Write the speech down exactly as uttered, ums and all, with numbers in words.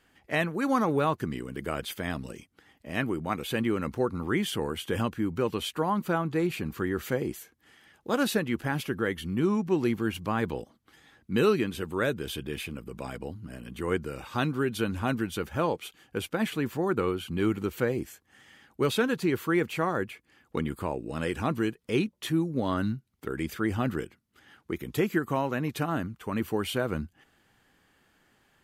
And we want to welcome you into God's family. And we want to send you an important resource to help you build a strong foundation for your faith. Let us send you Pastor Greg's New Believer's Bible. Millions have read this edition of the Bible and enjoyed the hundreds and hundreds of helps, especially for those new to the faith. We'll send it to you free of charge when you call one eight hundred, eight two one, three three zero zero. We can take your call anytime, twenty-four seven.